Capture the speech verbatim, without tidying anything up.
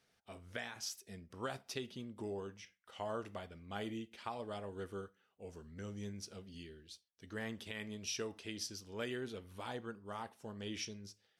a vast and breathtaking gorge carved by the mighty Colorado River over millions of years. The Grand Canyon showcases layers of vibrant rock formations